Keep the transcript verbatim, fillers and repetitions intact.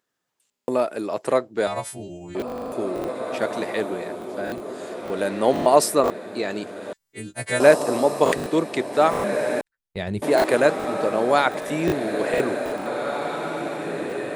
لا الاتراك بيعرفوا يطبخوا بشكل حلو يعني فاهم، ولان هم اصلا يعني الاكلات المطبخ التركي بتاعهم يعني في اكلات متنوعه كتير وحلوه.